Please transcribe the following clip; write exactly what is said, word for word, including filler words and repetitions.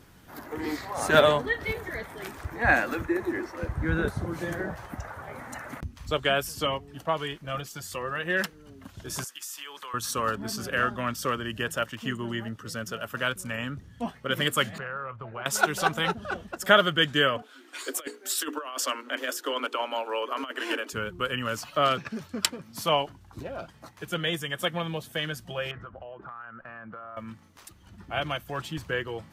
So, live dangerously. Yeah, live dangerously. You're the sword bearer. What's up, guys? So, you probably noticed this sword right here. This is Isildur's sword. This is Aragorn's sword that he gets after Hugo Weaving presents it. I forgot its name, but I think it's like Bearer of the West or something. It's kind of a big deal. It's like super awesome, and he has to go on the Dalmalt Road. I'm not going to get into it, but anyways. Uh, so, yeah, it's amazing. It's like one of the most famous blades of all time, and um, I have my four cheese bagel